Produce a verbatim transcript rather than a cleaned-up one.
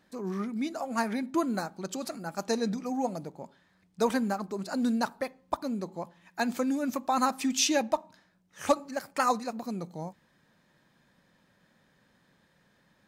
min ong hai rin tun nak la cho chak nak ka tele du lo ruang ado ko dawlen nak to an nun nak pek pakan do ko an fanu an fa pan ha future bak hlot lak cloud lak bakan do ko